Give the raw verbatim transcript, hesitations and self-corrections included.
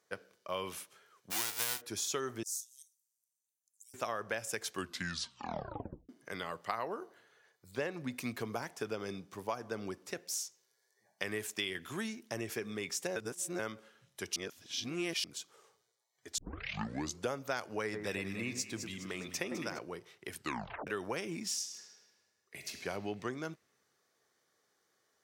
of we're there to service with our best expertise and our power, then we can come back to them and provide them with tips. And if they agree, and if it makes sense, that's them to change. It was done that way, that it needs to be maintained that way. If there are better ways, A T P I will bring them.